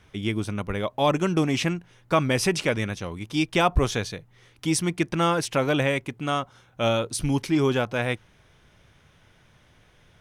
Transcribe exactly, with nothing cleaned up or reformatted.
ये गुजरना पड़ेगा। ऑर्गन डोनेशन का मैसेज क्या देना चाहोगे कि ये क्या प्रोसेस है, कि इसमें कितना स्ट्रगल है, कितना स्मूथली हो जाता है?